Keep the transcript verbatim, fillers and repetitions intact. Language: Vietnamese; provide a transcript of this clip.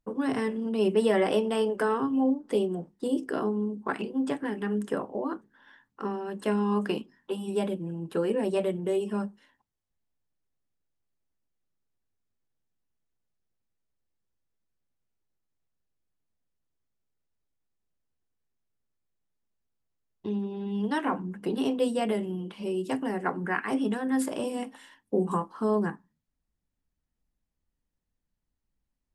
Đúng rồi anh, thì bây giờ là em đang có muốn tìm một chiếc um, khoảng chắc là năm chỗ á, ờ, cho kiểu đi gia đình, chủ yếu là gia đình đi thôi. Ừm, nó rộng, kiểu như em đi gia đình thì chắc là rộng rãi thì nó nó sẽ phù hợp hơn ạ.